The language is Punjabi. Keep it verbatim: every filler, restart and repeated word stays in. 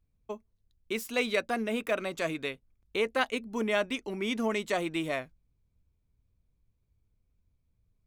ਇਸ ਲਈ ਯਤਨ ਨਹੀਂ ਕਰਨੇ ਚਾਹੀਦੇ, ਇਹ ਤਾਂ ਇੱਕ ਬੁਨਿਆਦੀ ਉਮੀਦ ਹੋਣੀ ਚਾਹੀਦੀ ਹੈ।